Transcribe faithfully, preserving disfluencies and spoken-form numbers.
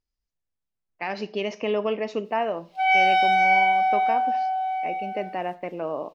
Claro, si quieres que luego el resultado quede como toca, pues hay que intentar hacerlo